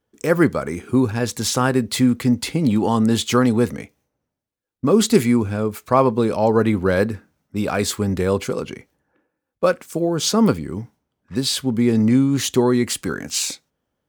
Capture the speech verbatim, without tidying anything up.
everybody who has decided to continue on this journey with me. Most of you have probably already read the Icewind Dale trilogy, but for some of you, this will be a new story experience.